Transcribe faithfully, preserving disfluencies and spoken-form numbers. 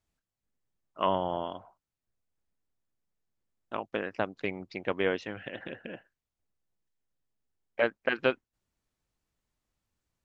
อ๋อต้องเป็นซัมติงจิงกับเบลใช่ไหมแต่แต่แต่